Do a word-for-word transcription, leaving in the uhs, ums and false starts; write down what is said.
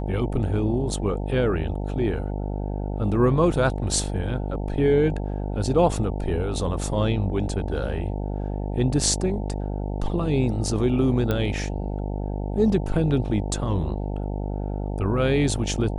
The open hills were airy and clear, and the remote atmosphere appeared, as it often appears on a fine winter day, in distinct planes of illumination, independently toned. The rays which lit